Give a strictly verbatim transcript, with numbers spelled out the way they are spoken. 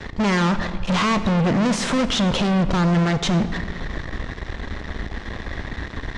Now, it happened that misfortune came upon the merchant.